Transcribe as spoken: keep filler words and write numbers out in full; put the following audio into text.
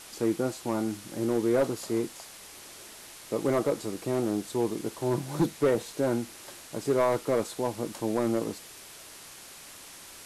see this one and all the other sets, but when I got to the counter and saw that the coin was bashed in, I said, oh, I've got to swap it for one that was